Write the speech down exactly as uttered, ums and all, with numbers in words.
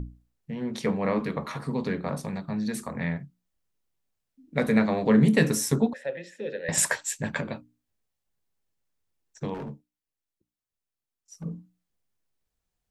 元気をもらうというか、覚悟というか、そんな感じですかね。だってなんかもうこれ見てるとすごく寂しそうじゃないですか、背中が。そう。そう。